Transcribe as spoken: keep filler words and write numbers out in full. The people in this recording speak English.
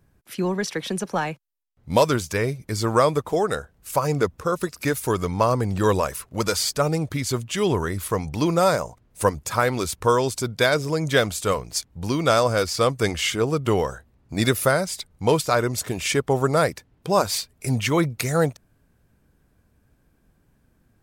Fuel restrictions apply. Mother's Day is around the corner. Find the perfect gift for the mom in your life with a stunning piece of jewelry from Blue Nile. From timeless pearls to dazzling gemstones, Blue Nile has something she'll adore. Need it fast? Most items can ship overnight. Plus, enjoy guaranteed